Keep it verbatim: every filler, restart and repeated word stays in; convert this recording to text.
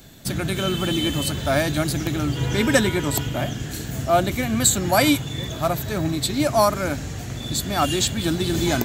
secretary के level पर delegate हो सकता है, जॉइंट सेक्रेटरी के लेवल पे भी डेलीगेट हो सकता है, लेकिन इनमें सुनवाई हर हफ्ते होनी चाहिए और इसमें आदेश भी जल्दी जल्दी आने